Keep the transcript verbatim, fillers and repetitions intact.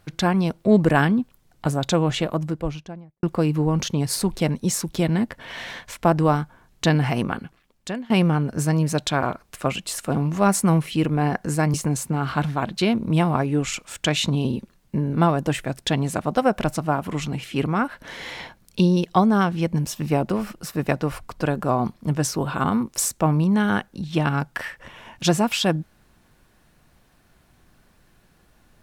wypożyczanie ubrań, a zaczęło się od wypożyczania tylko i wyłącznie sukien i sukienek, wpadła Jen Heyman. Jen Heyman, zanim zaczęła tworzyć swoją własną firmę, zanim biznes na Harvardzie, miała już wcześniej małe doświadczenie zawodowe, pracowała w różnych firmach i ona w jednym z wywiadów, z wywiadów, którego wysłuchałam, wspomina, jak, że zawsze